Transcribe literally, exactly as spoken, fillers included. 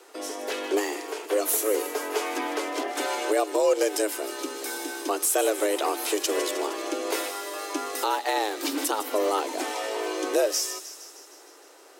Man, we are free. We are boldly different, but celebrate our future is one. I am Tapalaga. This